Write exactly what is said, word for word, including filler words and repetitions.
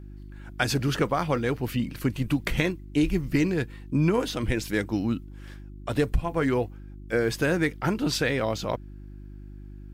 Altså, du skal bare holde lav profil, fordi du kan ikke vinde noget som helst ved at gå ud. Og der popper jo øh, stadigvæk andre sager også op.